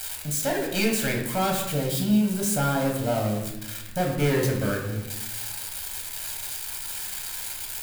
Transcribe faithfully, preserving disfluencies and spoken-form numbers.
Instead of answering, Crossjay heaves a sigh of love. That beer is a burden.